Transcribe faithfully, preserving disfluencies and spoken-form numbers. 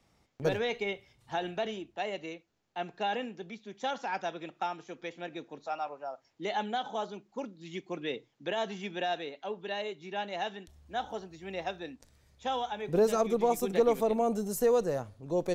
برويكي هالمبري بايدي امكارن بیست و چهار ساعته بگن قامش و پیشمرگ کردستان روجا لی ام نخوازن کرد جی کرده براد جی برابه او برای جیران هفن نخوازن دشمن هفن برز عبدالباسط قالوا فرمان ضد السيوده يا جو